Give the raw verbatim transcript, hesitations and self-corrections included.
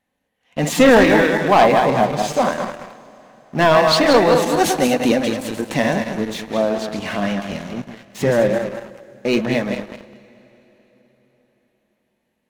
And Sarah, your wife, will have a son. Now, Sarah was listening at the entrance of the tent, which was behind him. Sarah and Abraham